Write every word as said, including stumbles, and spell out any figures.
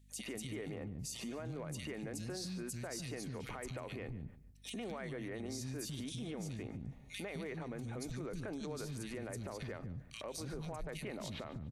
见界面喜欢软件能真实在线所拍照片。另外一个原因是提议用心，内会他们腾出了更多的时间来照相，而不是花在电脑上。